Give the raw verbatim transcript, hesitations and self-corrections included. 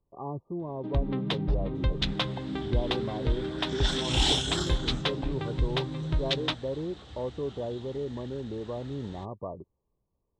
આંસુ આવવાની તૈયારી હતી. જ્યારે મારે ઇન્ટરવ્યૂ હતો ત્યારે દરેક ઓટો ડ્રાઈવરે મને લેવાની ના પાડી.